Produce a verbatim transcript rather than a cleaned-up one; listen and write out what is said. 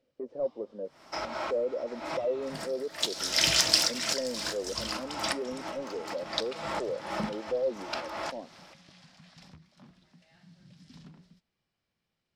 his helplessness, instead of inspiring her with pity, inflamed her with an unfeeling anger that burst forth from a volume of taunt.